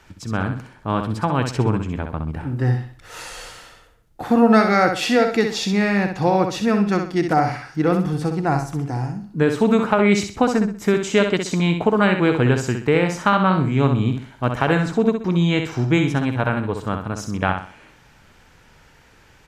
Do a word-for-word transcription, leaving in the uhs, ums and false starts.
있지만 어, 좀 상황을 지켜보는 중이라고 합니다. 네. 코로나가 취약계층에 더 치명적이다 이런 분석이 나왔습니다. 네, 소득 하위 십 퍼센트 취약계층이 코로나십구에 걸렸을 때 사망 위험이 다른 소득 분위의 두 배 이상에 달하는 것으로 나타났습니다.